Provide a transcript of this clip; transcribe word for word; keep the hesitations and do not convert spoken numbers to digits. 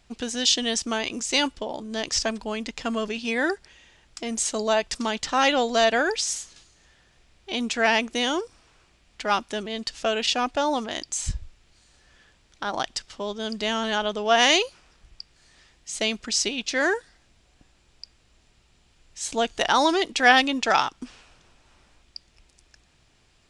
position as my example. Next, I'm going to come over here and select my title letters and drag them, drop them into Photoshop Elements. I like to pull them down out of the way. Same procedure. Select the element, drag and drop.